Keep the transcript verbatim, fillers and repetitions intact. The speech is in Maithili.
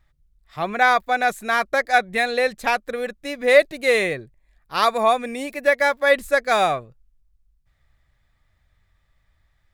हमरा अपन स्नातक अध्ययन लेल छात्रवृत्ति भेटि गेल। आब हम नीक जकाँ पढ़ि सकब।